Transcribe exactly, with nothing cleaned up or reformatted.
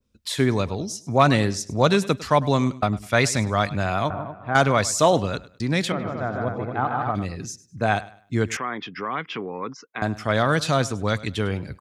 two levels. One is, what is the problem I'm facing right now? How do I solve it? You need to understand what the outcome is that you're trying to drive towards and prioritize the work you're doing